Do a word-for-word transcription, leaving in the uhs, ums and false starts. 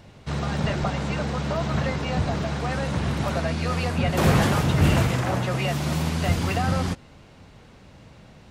Va a ser parecido por dos o tres días hasta el jueves, cuando la lluvia viene por la noche y hace mucho viento. Ten cuidado.